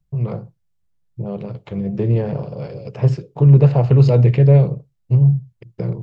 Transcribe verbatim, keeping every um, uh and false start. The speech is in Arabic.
لا لا لا، كان الدنيا تحس كله دفع فلوس قد كده. مم.